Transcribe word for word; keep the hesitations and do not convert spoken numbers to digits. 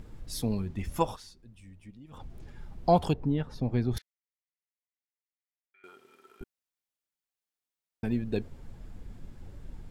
sont des forces du, du livre. Entretenir son réseau social. Un livre